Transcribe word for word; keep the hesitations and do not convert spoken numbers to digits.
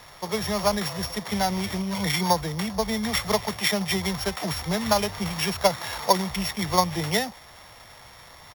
Związany z dyscyplinami zimowymi, bowiem już w roku tysiąc dziewięćset ósmym na letnich Igrzyskach Olimpijskich w Londynie